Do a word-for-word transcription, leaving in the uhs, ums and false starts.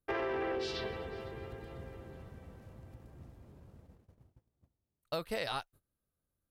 Okay, I